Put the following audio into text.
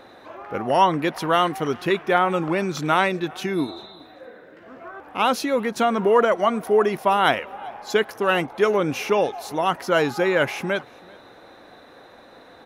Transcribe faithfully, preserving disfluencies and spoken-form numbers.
But Wong gets around for the takedown and wins nine to two. Osseo gets on the board at one forty-five. Sixth-ranked Dylan Schultz locks Isaiah Schmidt